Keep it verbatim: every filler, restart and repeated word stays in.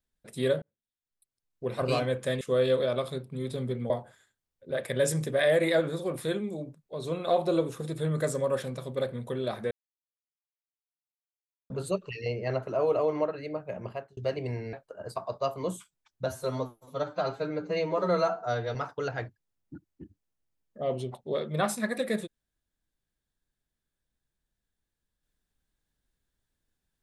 كتيره، والحرب العالميه الثانيه شويه، وايه علاقه نيوتن بالموضوع. لا، كان لازم تبقى قاري قبل ما تدخل الفيلم، واظن افضل لو شفت الفيلم كذا مره عشان تاخد بالك من كل الاحداث. بالظبط. يعني انا في الاول اول مره دي ما ما خدتش بالي من، سقطتها في النص. بس لما اتفرجت على الفيلم تاني مره، لا جمعت كل حاجه. اه بالظبط، ومن احسن الحاجات اللي كانت في